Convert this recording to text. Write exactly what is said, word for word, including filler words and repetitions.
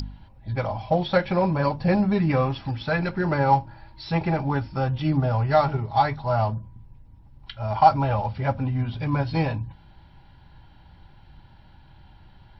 He's got a whole section on mail, ten videos from setting up your mail, syncing it with uh, Gmail, Yahoo, iCloud, uh, Hotmail, if you happen to use M S N.